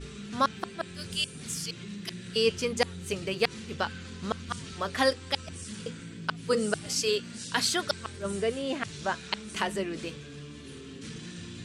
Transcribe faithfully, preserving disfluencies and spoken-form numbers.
ꯃꯐꯝ ꯑꯗꯨꯒꯤ ꯁ꯭ꯔꯤꯂꯪꯀꯥꯒꯤ ꯆꯤꯟꯖꯥꯛꯁꯤꯡꯗ ꯌꯥꯎꯔꯤꯕ ꯃꯍꯥꯎ ꯃꯈꯜ ꯀꯌꯥꯒꯤ ꯑꯄꯨꯟꯕ ꯑꯁꯤ ꯑꯁꯨꯛ ꯍꯥꯎꯔꯝꯒꯅꯤ ꯍꯥꯏꯕ ꯑꯩ ꯊꯥꯖꯔꯨꯗꯦ꯫